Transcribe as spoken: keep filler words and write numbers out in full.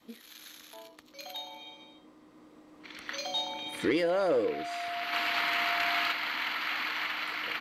Three of those.